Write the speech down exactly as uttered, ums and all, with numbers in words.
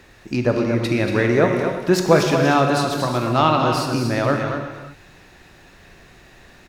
E W T N Radio. This question now, this is from an anonymous emailer.